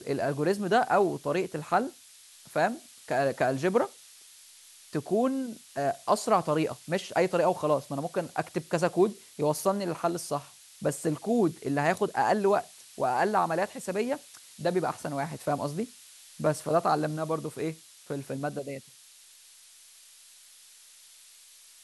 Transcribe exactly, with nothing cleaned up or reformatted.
الالجوريزم ده او طريقه الحل فاهم كالجبرا تكون اسرع طريقه، مش اي طريقه وخلاص. ما انا ممكن اكتب كذا كود يوصلني للحل الصح، بس الكود اللي هياخد اقل وقت واقل عمليات حسابيه ده بيبقى احسن واحد، فاهم قصدي؟ بس فده اتعلمناه برضو في ايه في الماده ديت.